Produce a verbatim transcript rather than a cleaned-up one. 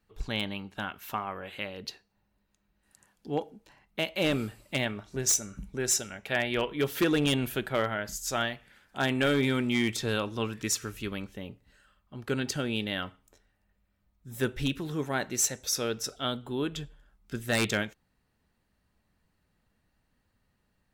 planning that far ahead. Well, M, M, listen, listen, okay? You're you're filling in for co-hosts. I, I know you're new to a lot of this reviewing thing. I'm going to tell you now. The people who write these episodes are good, but they don't